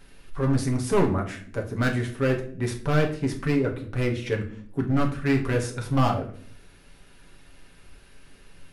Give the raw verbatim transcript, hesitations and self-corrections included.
promising so much that the magistrate, despite his preoccupation, could not repress a smile.